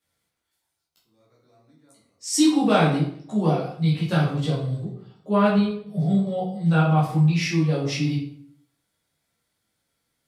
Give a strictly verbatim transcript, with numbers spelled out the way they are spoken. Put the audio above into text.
Sikubali kuwa ni kitabu cha Mungu, kwani humo mna mafundisho ya ushiriki.